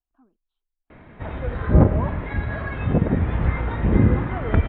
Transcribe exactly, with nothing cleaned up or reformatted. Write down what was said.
Courage.